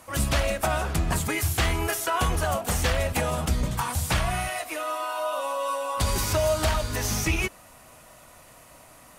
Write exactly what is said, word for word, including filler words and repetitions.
As we sing the songs of the Savior, our Savior, so love to see.